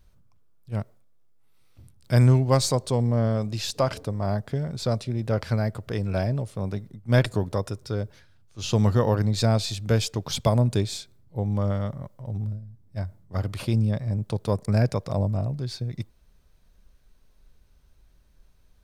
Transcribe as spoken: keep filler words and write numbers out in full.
Ja. En hoe was dat om uh, die start te maken? Zaten jullie daar gelijk op één lijn? Of, want ik, ik merk ook dat het uh, voor sommige organisaties best ook spannend is om, uh, om uh, ja, waar begin je en tot wat leidt dat allemaal? Dus uh, ik